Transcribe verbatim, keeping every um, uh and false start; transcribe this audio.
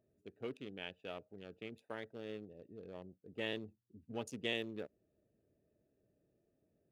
the coaching matchup. You know, James Franklin, uh, um, again, once again,